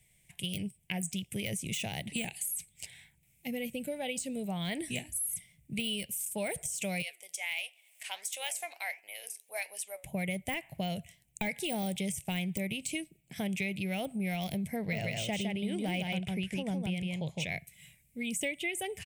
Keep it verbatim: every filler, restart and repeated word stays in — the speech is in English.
as deeply as you should. Yes. I bet I think we're ready to move on. Yes. The fourth story of the day comes to us from Art News, where it was reported that, quote, archaeologists find thirty-two hundred year old mural in Peru, Peru shedding, shedding new light, light on, on pre-Columbian culture. culture. Researchers uncovered